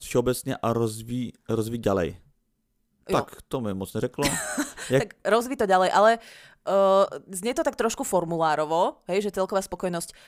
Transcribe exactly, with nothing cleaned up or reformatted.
všeobecne a rozví, rozvíť ďalej. Jo. Tak, to mi moc neřeklo. Jak... Tak rozví to ďalej, ale uh, znie to tak trošku formulárovo, hej, že celková spokojnosť